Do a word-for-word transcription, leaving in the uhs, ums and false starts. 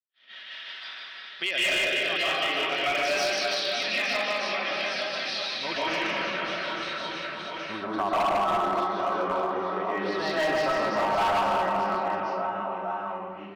But yeah, yeah, yeah, yeah, yeah, yeah,